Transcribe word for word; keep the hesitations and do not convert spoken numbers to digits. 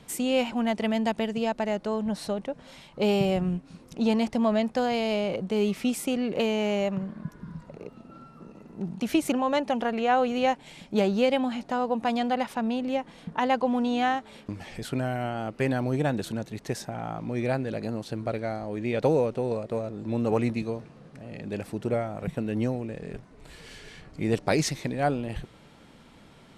Sí, es una tremenda pérdida para todos nosotros eh, y en este momento de, de difícil, eh, difícil momento en realidad hoy día y ayer hemos estado acompañando a la familia, a la comunidad. Es una pena muy grande, es una tristeza muy grande la que nos embarga hoy día todo, a todo, a todo el mundo político eh, de la futura región de Ñuble y del país en general.